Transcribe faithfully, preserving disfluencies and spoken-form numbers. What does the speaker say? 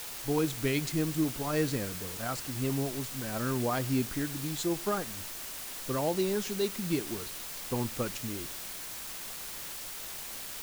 Boys begged him to apply his antidote, asking him what was the matter and why he appeared to be so frightened. But all the answer they could get was, "Don't touch me."